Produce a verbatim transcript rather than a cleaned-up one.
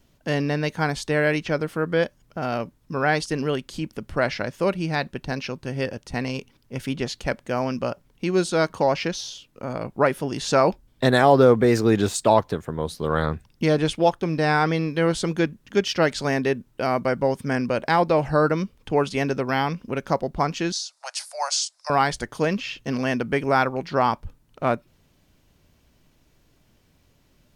and then they kind of stared at each other for a bit. Uh, Moraes didn't really keep the pressure. I thought he had potential to hit a ten eight if he just kept going, but he was uh, cautious, uh, rightfully so. And Aldo basically just stalked him for most of the round. Yeah, just walked him down. I mean, there were some good good strikes landed uh, by both men, but Aldo hurt him towards the end of the round with a couple punches, which forced Moraes to clinch and land a big lateral drop. Uh,